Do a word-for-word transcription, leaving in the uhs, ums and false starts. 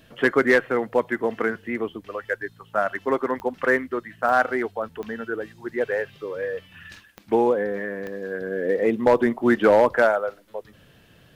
cerco di essere un po' più comprensivo su quello che ha detto Sarri. Quello che non comprendo di Sarri, o quantomeno della Juve di adesso, è, boh, è, è il modo in cui gioca, il modo in